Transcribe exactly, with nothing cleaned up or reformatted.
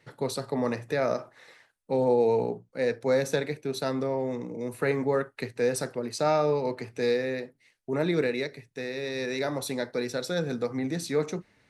las cosas como nesteadas. O eh, puede ser que esté usando un, un framework que esté desactualizado o que esté una librería que esté, digamos, sin actualizarse desde el dos mil dieciocho.